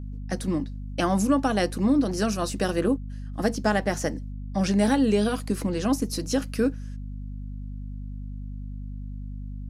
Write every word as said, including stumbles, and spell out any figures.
à tout le monde. Et en voulant parler à tout le monde, en disant « je veux un super vélo », en fait, il parle à personne. En général, l'erreur que font les gens, c'est de se dire que